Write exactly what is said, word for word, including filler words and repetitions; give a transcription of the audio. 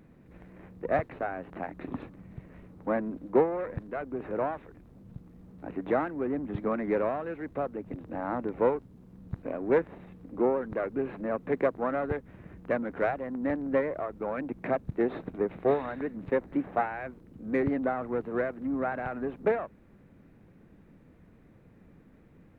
the excise taxes, when Gore and Douglas had offered. I said, John Williams is going to get all his Republicans now to vote uh, with Gore and Douglas, and they'll pick up one other Democrat, and then they are going to cut this, the four hundred fifty-five million dollars worth of revenue right out of this bill.